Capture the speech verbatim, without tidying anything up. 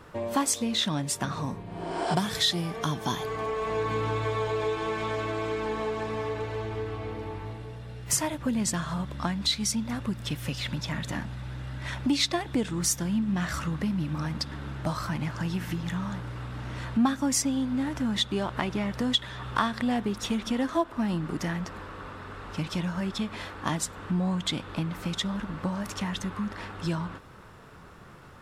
فصل شانزدهم، بخش اول. سر پل ذهاب آن چیزی نبود که فکر می کردم. بیشتر به روستایی مخروبه می ماند با خانه های ویران. مغازه‌ای نداشت یا اگر داشت اغلب کرکره ها پایین بودند. کرکره هایی که از موج انفجار باد کرده بود یا